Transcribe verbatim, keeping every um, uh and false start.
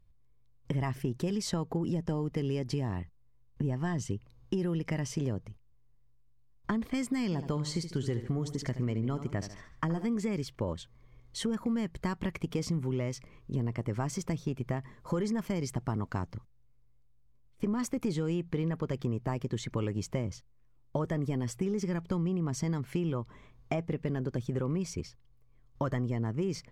Γράφει η Κέλλη Σόκου για το o.gr. Διαβάζει η Ρούλη Καρασιλιώτη. Αν θες να ελαττώσεις τους ρυθμούς της καθημερινότητας, αλλά δεν ξέρεις πώς, σου έχουμε επτά πρακτικές συμβουλές για να κατεβάσεις ταχύτητα χωρίς να φέρεις τα πάνω κάτω. Θυμάστε τη ζωή πριν από τα κινητά και τους υπολογιστές, όταν για να στείλεις γραπτό μήνυμα σε έναν φίλο έπρεπε να το ταχυδρομήσεις, όταν για να δεις